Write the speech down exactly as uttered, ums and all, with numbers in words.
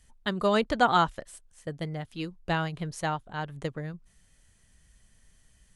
"I'm going to the office," said the nephew, bowing himself out of the room.